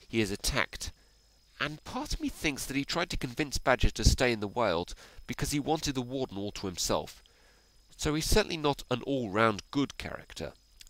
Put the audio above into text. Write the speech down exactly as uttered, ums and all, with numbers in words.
he is attacked, and part of me thinks that he tried to convince Badger to stay in the wild because he wanted the Warden all to himself, so he's certainly not an all-round good character.